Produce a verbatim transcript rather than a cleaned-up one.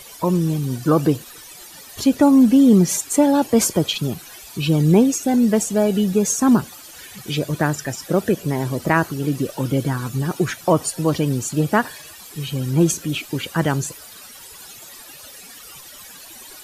o mě mdloby. Přitom vím zcela bezpečně, že nejsem ve své bídě sama, že otázka spropitného trápí lidi odedávna, už od stvoření světa, že nejspíš už Adam